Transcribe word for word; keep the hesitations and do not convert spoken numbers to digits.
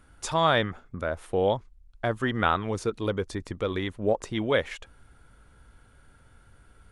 time, therefore, every man was at liberty to believe what he wished.